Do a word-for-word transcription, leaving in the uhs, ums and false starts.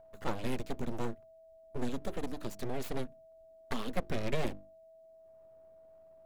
കൊള്ളയടിക്കപ്പെടുമ്പോൾ വെളുപ്പ് കിടന്ന കസ്റ്റമേഴ്സിന് ആകെ പേടിയായി.